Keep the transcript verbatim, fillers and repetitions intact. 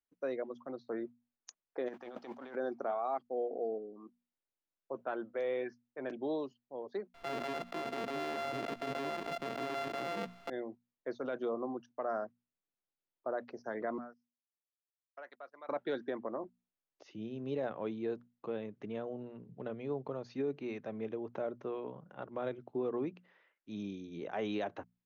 digamos, cuando estoy, que tengo tiempo libre en el trabajo o, o tal vez en el bus, o sí. Eso le ayuda a uno mucho para, para que salga más, para que pase más rápido el tiempo, ¿no? Sí, mira, hoy yo co- tenía un, un amigo, un conocido que también le gusta harto armar el cubo de Rubik y hay hartas